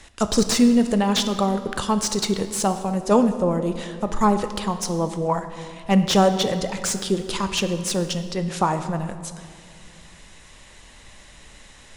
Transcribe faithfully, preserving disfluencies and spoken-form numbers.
A platoon of the National Guard would constitute itself on its own authority a private council of war, and judge and execute a captured insurgent in five minutes.